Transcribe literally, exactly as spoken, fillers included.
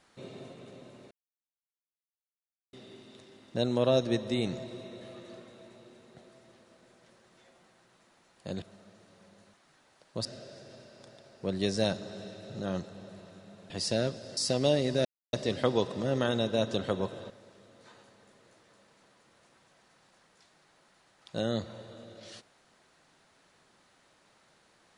المراد بالدين والجزاء. نعم. حساب السماء ذات الحبك. ما معنى ذات الحبك؟ آه.